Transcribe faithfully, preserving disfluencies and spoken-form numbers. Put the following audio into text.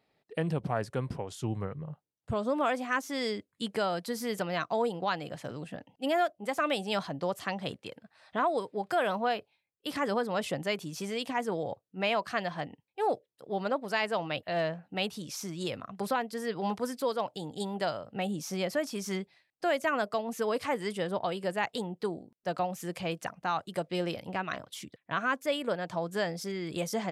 enterprise 跟 prosumer 吗？prosumer， 而且它是一个就是怎么讲 all in one 的一个 solution， 应该说你在上面已经有很多餐可以点了。然后我我个人会一开始为什么会选这一题，其实一开始我没有看得很，因为 我, 我们都不在这种媒呃媒体事业嘛，不算，就是我们不是做这种影音的媒体事业，所以其实对这样的公司，我一开始是觉得说哦，一个在印度的公司可以涨到一个 billion 应该蛮有趣的。然后他这一轮的投资人是也是很